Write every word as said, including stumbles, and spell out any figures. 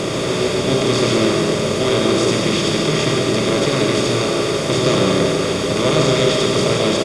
Вот пассажиры более двадцати тысяч цветущих и декоративных растений по здоровью. Два раза меньше по сравнению с